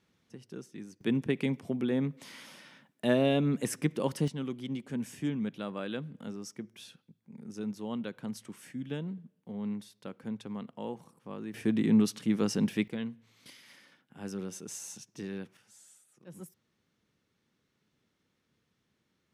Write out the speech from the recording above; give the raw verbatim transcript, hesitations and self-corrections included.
dieses Bin-Picking-Problem. Ähm, es gibt auch Technologien, die können fühlen mittlerweile. Also es gibt Sensoren, da kannst du fühlen und da könnte man auch quasi für die Industrie was entwickeln. Also das ist... Die, das ist